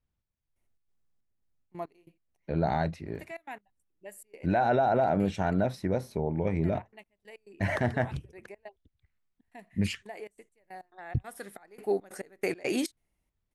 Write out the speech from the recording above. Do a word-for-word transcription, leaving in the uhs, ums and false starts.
امال ايه؟ لا عادي. بتتكلم عن نفسك بس اللي لا هو لا لا، مش عن بيتي، نفسي بس والله بعيدا لا. عنك هتلاقي برضو عند الرجاله. مش لا يا ستي انا هصرف عليكم وما تخ- ما تقلقيش.